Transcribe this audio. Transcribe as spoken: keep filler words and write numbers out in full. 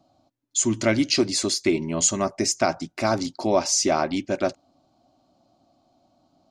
Sul traliccio di sostegno sono attestati cavi coassiali per la